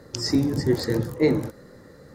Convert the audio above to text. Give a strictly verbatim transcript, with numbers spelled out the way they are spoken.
seals herself in.